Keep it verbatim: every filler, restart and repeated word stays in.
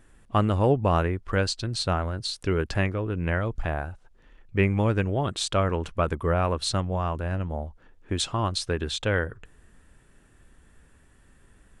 On the whole body pressed in silence through a tangled and narrow path, being more than once startled by the growl of some wild animal whose haunts they disturbed.